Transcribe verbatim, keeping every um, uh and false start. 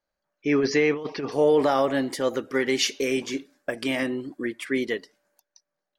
He was able to hold out until the British again retreated.